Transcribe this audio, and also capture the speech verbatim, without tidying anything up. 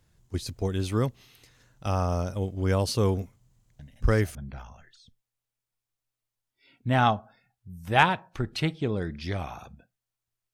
We support Israel. Uh, we also pray for seven dollars. Now, that particular job